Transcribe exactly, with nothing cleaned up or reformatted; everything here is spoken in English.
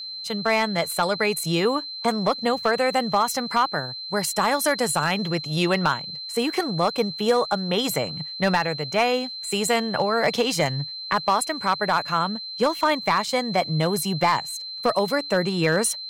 brand that celebrates you? Then look no further than Boston Proper, where styles are designed with you in mind, so you can look and feel amazing, no matter the day, season, or occasion. At boston proper dot com, you'll find fashion that knows you best. For over thirty years,